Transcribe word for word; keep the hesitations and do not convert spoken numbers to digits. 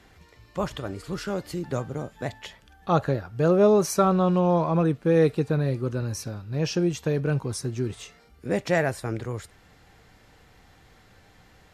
Poštovani slušalci, dobro večer. Akaja Belvel sanano, Amalipe Ketane Gordanesa Nešević, taj Branko Sađurić. Večeras vam društvo.